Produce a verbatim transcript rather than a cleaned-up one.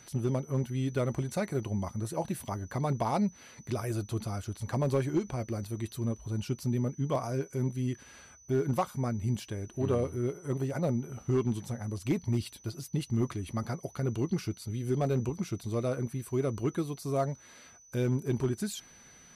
Will man irgendwie da eine Polizeikette drum machen? Das ist auch die Frage. Kann man Bahngleise total schützen? Kann man solche Ölpipelines wirklich zu hundert Prozent schützen, indem man überall irgendwie äh, einen Wachmann hinstellt oder mhm. äh, irgendwelche anderen Hürden sozusagen einbaut? Das geht nicht. Das ist nicht möglich. Man kann auch keine Brücken schützen. Wie will man denn Brücken schützen? Soll da irgendwie vor jeder Brücke sozusagen ähm, ein Polizist